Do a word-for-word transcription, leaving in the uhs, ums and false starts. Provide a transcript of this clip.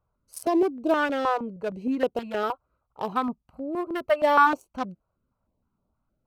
समुद्राणां गभीरतया अहं पूर्णतया स्तब्धः।